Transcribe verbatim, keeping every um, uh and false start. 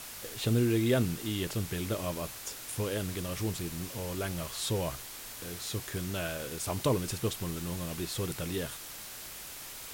Kjenner du deg igjen i et sånt bilde av at for en generasjon siden og lenger så, så kunne samtale om disse spørsmålene noen ganger bli så detaljert